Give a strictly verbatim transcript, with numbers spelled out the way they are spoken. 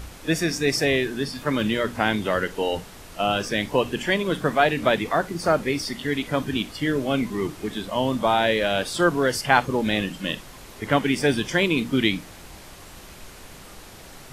This is, they say, this is from a New York Times article uh, saying, quote, the training was provided by the Arkansas-based security company Tier one Group, which is owned by uh, Cerberus Capital Management. The company says the training, including